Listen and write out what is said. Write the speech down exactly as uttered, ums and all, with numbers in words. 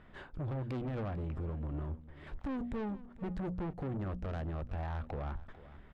rũhonge-inĩ rwarĩ igũrũ mũno. Tũtũ nĩtuo tũkũnyotora nyota yakwa.